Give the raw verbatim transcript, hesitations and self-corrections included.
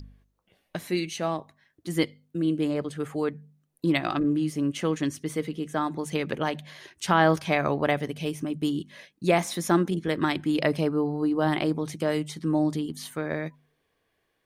a food shop? Does it mean being able to afford, you know, I'm using children's specific examples here, but like childcare or whatever the case may be? Yes, for some people it might be, okay, well, we weren't able to go to the Maldives for